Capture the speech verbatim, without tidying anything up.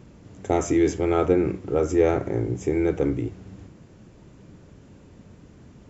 Kasiviswanathan, Razia and Sinnathamby